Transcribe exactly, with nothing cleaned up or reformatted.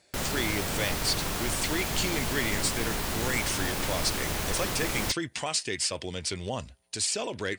Three Advanced, with three key ingredients that are great for your prostate. It's like taking three prostate supplements in one. To celebrate,